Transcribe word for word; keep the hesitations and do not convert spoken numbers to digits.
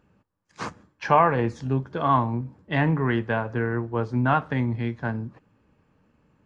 Charles looked on, angry that there was nothing he could